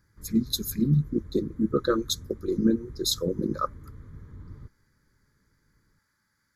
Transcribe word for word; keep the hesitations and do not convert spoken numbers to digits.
viel zu viel mit den Übergangsproblemen des Roaming ab.